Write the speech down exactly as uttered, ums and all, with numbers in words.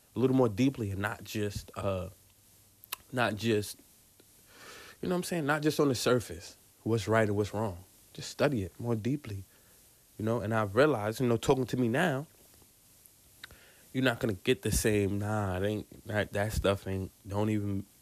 a little more deeply and not just, uh, not just, you know what I'm saying? Not just on the surface, what's right and what's wrong. Just study it more deeply, you know? And I've realized, you know, talking to me now, you're not going to get the same, nah, it ain't, that, that stuff ain't, don't even